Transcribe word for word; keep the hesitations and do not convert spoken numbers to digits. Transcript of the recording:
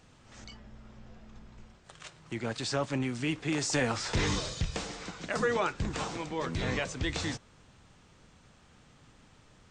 You got yourself a new V P of sales. Everyone, come aboard. I got some big shoes.